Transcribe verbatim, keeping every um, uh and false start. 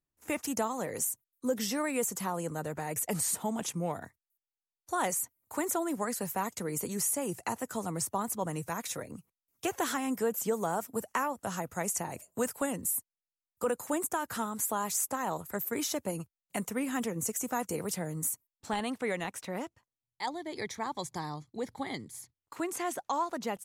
fifty dollars, luxurious Italian leather bags, and so much more. Plus, Quince only works with factories that use safe, ethical, and responsible manufacturing. Get the high-end goods you'll love without the high price tag with Quince. Go to quince.com slash style for free shipping and three sixty-five day returns. Planning for your next trip? Elevate your travel style with Quince. Quince has all the jet